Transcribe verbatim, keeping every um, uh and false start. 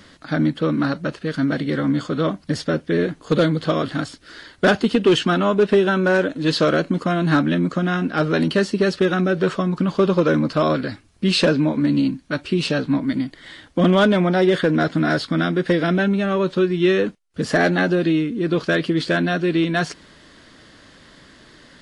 همینطور محبت پیغمبر گرامی خدا نسبت به خدای متعال هست. وقتی که دشمنا به پیغمبر جسارت میکنن، حمله میکنن، اولین کسی که از پیغمبر دفاع میکنه خود خدای متعاله، بیش از مؤمنین و پیش از مؤمنین. به عنوان نمونه اگه خدمتتون عرض کنم، به پیغمبر میگن آقا تو دیگه پسر نداری، یه دختر که بیشتر نداری، نسل